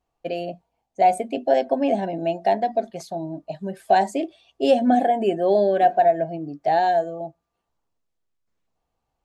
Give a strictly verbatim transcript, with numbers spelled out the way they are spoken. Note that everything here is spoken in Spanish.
O sea, ese tipo de comidas a mí me encanta porque son, es muy fácil y es más rendidora para los invitados.